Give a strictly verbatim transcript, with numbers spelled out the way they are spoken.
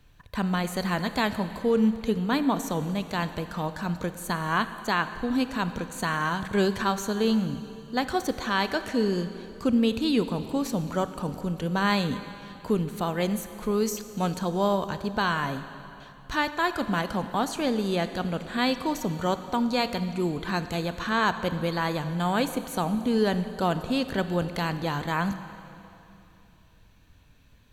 ทำไมสถานการณ์ของคุณถึงไม่เหมาะสมในการไปขอคำปรึกษาจากผู้ให้คำปรึกษาหรือ counseling และข้อสุดท้ายก็คือคุณมีที่อยู่ของคู่สมรสของคุณหรือไม่คุณฟลอเรนซ์ ครูซ มอนทาวลอธิบายภายใต้กฎหมายของออสเตรเลียกำหนดให้คู่สมรสต้องแยกกันอยู่ทางกายภาพเป็นเวลาอย่างน้อยสิบสองเดือนก่อนที่กระบวนการหย่าร้าง